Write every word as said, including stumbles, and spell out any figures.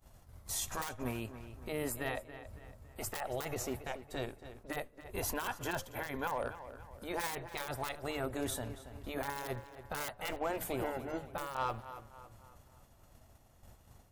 struck me is that it's that legacy effect too. That it's not just Harry Miller. You had guys like Leo Goosen. You had uh, Ed Winfield. Mm-hmm. uh,